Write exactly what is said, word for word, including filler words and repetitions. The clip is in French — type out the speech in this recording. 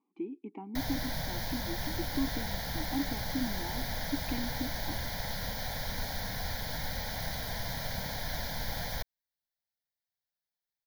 est un établissement public de coopération intercommunale de qualité trois.